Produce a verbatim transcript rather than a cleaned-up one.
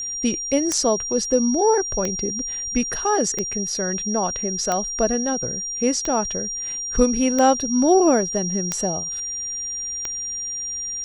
The insult was the more pointed because it concerned not himself but another, his daughter, whom he loved more than himself.